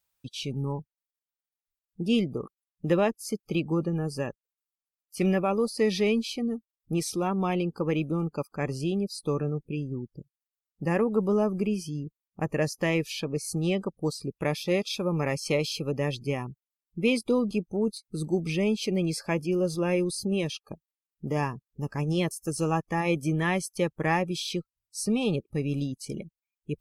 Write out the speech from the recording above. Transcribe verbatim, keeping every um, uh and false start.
исключено. Дильдор, двадцать три года назад. Темноволосая женщина несла маленького ребенка в корзине в сторону приюта. Дорога была в грязи от растаявшего снега после прошедшего моросящего дождя. Весь долгий путь с губ женщины не сходила злая усмешка. Да, наконец-то золотая династия правящих сменит повелителя, и